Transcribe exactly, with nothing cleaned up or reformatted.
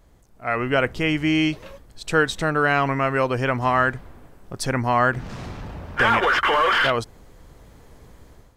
Alright, we've got a K V. His turret's turned around. We might be able to hit him hard. Let's hit him hard. Dang that it. was close. That was...